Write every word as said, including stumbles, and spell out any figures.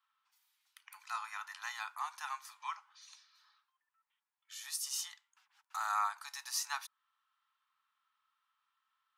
Donc là, regardez, là il y a un terrain de football. Juste ici, à côté de Synapse.